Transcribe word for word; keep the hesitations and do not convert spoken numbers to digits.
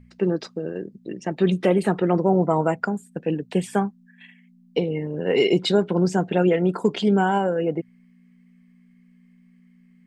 un peu notre, euh, c'est un peu l'Italie, c'est un peu l'endroit où on va en vacances, ça s'appelle le Tessin. Et, euh, et, et tu vois, pour nous, c'est un peu là où il y a le microclimat, euh, il y a des